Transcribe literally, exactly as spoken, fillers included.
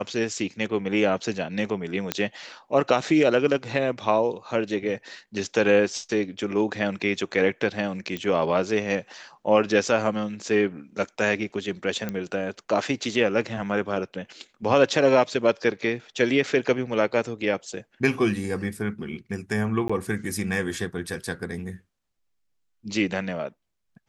आपसे सीखने को मिली, आपसे जानने को मिली मुझे। और काफी अलग अलग है भाव हर जगह, जिस तरह से जो लोग हैं उनके जो कैरेक्टर हैं, उनकी जो आवाजें हैं, और जैसा हमें उनसे लगता है कि कुछ इम्प्रेशन मिलता है, तो काफी चीजें अलग हैं हमारे भारत में। बहुत अच्छा लगा आपसे बात करके। चलिए फिर कभी मुलाकात होगी आपसे। बिल्कुल जी, अभी फिर मिल, मिलते हैं हम लोग और फिर किसी नए विषय पर चर्चा करेंगे। जी धन्यवाद।